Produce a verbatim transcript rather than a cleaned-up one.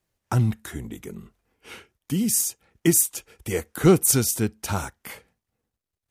ankündigen. Dies ist der kürzeste Tag.